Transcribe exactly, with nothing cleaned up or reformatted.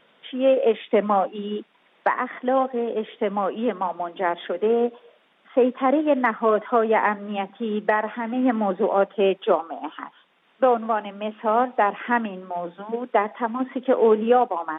اجتماعی و اخلاق اجتماعی ما منجر شده، سیطره نهادهای امنیتی بر همه موضوعات جامعه هست. به عنوان مثال در همین موضوع در تماسی که اولیا با من